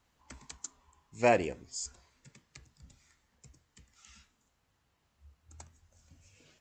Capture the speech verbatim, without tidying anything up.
variables.